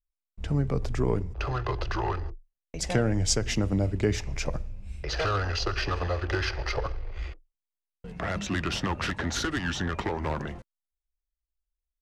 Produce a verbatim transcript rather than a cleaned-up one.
Tell me about the droid. Tell me about the droid. It's carrying a section of a navigational chart. It's carrying a section of a navigational chart. Perhaps Leader Snoke should consider using a clone army.